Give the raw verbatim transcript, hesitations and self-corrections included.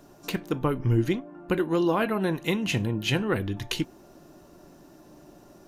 kept the boat moving, but it relied on an engine and generator to keep